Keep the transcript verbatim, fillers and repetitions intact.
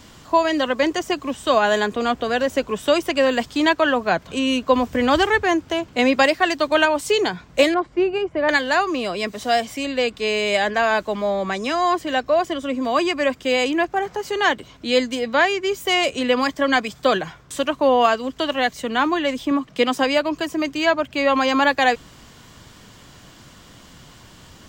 Joven de repente se cruzó, adelantó un auto verde, se cruzó y se quedó en la esquina con los gatos. Y como frenó de repente, eh, mi pareja le tocó la bocina. Él nos sigue y se gana al lado mío y empezó a decirle que andaba como mañoso y la cosa. Y nosotros dijimos, oye, pero es que ahí no es para estacionar. Y él va y dice y le muestra una pistola. Nosotros como adultos reaccionamos y le dijimos que no sabía con qué se metía porque íbamos a llamar a Carabineros.